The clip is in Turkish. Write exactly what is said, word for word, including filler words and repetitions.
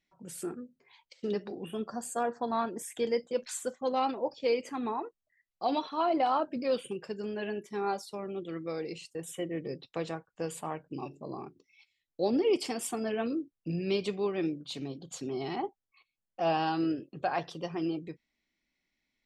Haklısın. Şimdi bu uzun kaslar falan, iskelet yapısı falan okey tamam. Ama hala biliyorsun kadınların temel sorunudur böyle işte selülit, bacakta sarkma falan. Onlar için sanırım mecburum cime gitmeye. Eee, belki de hani bir